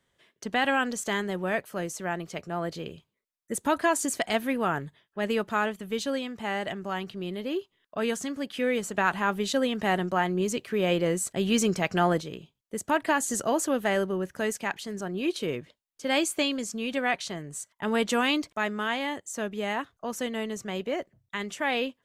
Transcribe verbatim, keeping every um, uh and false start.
to better understand their workflows surrounding technology. This podcast is for everyone, whether you're part of the visually impaired and blind community, or you're simply curious about how visually impaired and blind music creators are using technology. This podcast is also available with closed captions on YouTube. Today's theme is New Directions, and we're joined by Maya Saubière, also known as Maybit, and Trey,